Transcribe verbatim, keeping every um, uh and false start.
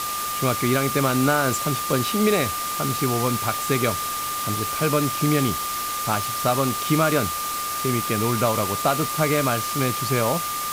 중학교 일 학년 때 만난 삼십 번 신민혜, 삼십오 번 박세경, 삼십팔 번 김현희, 사십사 번 김아련 재밌게 놀다 오라고 따뜻하게 말씀해 주세요.